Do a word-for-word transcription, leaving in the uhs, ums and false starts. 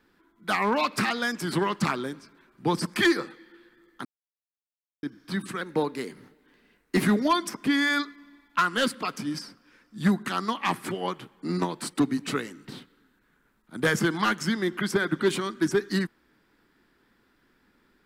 That raw talent is raw talent, but skill and a different ball game. If you want skill and expertise, you cannot afford not to be trained. And there's a maxim in Christian education. They say, if